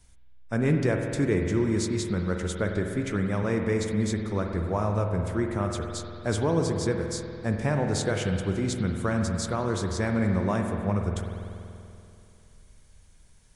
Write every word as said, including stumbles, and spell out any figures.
An in-depth two-day Julius Eastman retrospective featuring L A-based music collective Wild Up in three concerts, as well as exhibits, and panel discussions with Eastman friends and scholars examining the life of one of the